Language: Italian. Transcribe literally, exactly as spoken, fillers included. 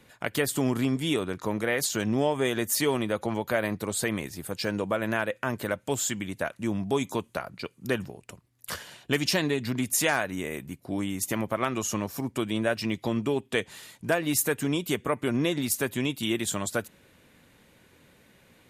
ha chiesto un rinvio del Congresso e nuove elezioni da convocare entro sei mesi, facendo balenare anche la possibilità di un boicottaggio del voto. Le vicende giudiziarie di cui stiamo parlando sono frutto di indagini condotte dagli Stati Uniti e proprio negli Stati Uniti ieri sono stati